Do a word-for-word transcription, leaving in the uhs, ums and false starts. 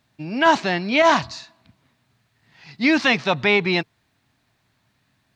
Nothing yet. You think the baby in